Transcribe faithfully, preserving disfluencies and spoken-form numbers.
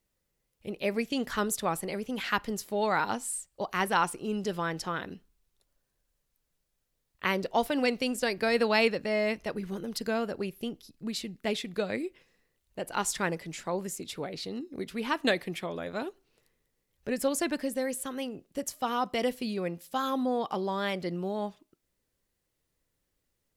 And everything comes to us and everything happens for us or as us in divine time. And often when things don't go the way that they're that we want them to go, that we think we should they should go, that's us trying to control the situation, which we have no control over. But it's also because there is something that's far better for you and far more aligned and more